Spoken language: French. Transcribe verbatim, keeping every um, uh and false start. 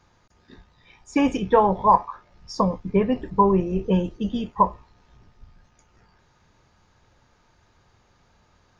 Ses idoles rock sont David Bowie et Iggy Pop.